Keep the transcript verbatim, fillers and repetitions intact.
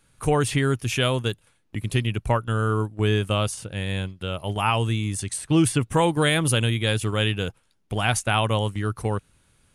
course, here at the show that you continue to partner with us and uh, allow these exclusive programs. I know you guys are ready to blast out all of your core